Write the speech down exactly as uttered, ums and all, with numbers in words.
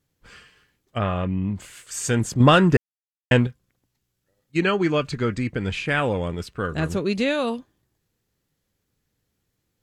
um, since Monday. And, you know, we love to go deep in the shallow on this program. That's what we do.